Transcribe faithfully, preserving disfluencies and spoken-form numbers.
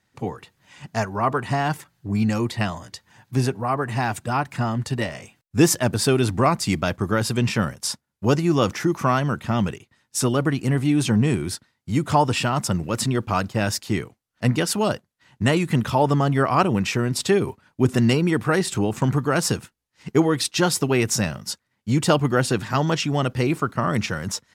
At Robert Half, we know talent. Visit robert half dot com today. This episode is brought to you by Progressive Insurance. Whether you love true crime or comedy, celebrity interviews or news, you call the shots on what's in your podcast queue. And guess what? Now you can call them on your auto insurance too with the Name Your Price tool from Progressive. It works just the way it sounds. You tell Progressive how much you want to pay for car insurance,